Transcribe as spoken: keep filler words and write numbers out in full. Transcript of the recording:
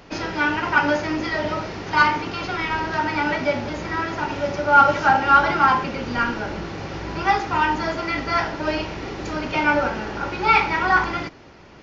ഞങ്ങളുടെ കൺവേഴ്സൻസിൽ ഒരു ക്ലാരിഫിക്കേഷൻ വേണമെന്ന് പറഞ്ഞാൽ ഞങ്ങൾ ജഡ്ജസിനോട് സമീപിച്ചപ്പോൾ അവർ പറഞ്ഞു അവർ മാർക്ക് ഇട്ടിട്ടില്ല എന്ന് പറഞ്ഞു. നിങ്ങൾ സ്പോൺസേഴ്സിൻ്റെ അടുത്ത് പോയി ചോദിക്കാനാണ് പറഞ്ഞത്. പിന്നെ ഞങ്ങൾ അതിനൊരു